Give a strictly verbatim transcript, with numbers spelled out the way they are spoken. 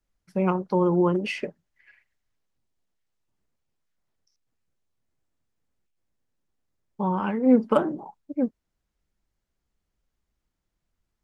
非常多的温泉。哇，日本哦，日